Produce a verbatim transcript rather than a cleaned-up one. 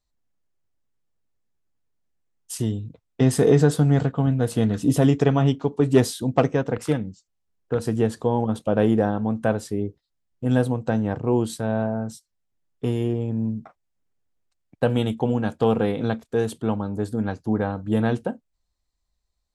Sí, ese- esas son mis recomendaciones. Y Salitre Mágico, pues ya es un parque de atracciones. Entonces ya es como más para ir a montarse en las montañas rusas. em, También hay como una torre en la que te desploman desde una altura bien alta.